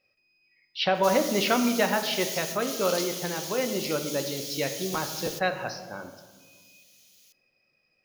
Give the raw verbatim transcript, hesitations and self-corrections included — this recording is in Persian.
شواهد نشان می‌دهد شرکت‌های دارای تنوع نژادی و جنسیتی مؤثرتر هستند.